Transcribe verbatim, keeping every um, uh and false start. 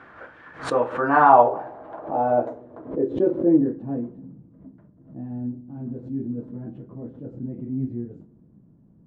So for now, uh, it's just finger tight, and I'm just using this wrench, of course, just to make it easier to